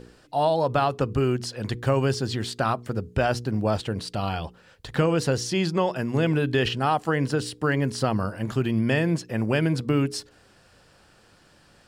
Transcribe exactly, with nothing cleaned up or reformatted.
All about the boots, and Tecovas is your stop for the best in Western style. Tecovas has seasonal and limited edition offerings this spring and summer, including men's and women's boots.